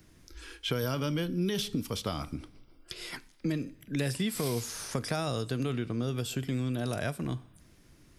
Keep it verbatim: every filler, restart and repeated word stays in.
Så jeg har været med næsten fra starten. Men lad os lige få forklaret dem, der lytter med, hvad Cykling Uden Alder er for noget.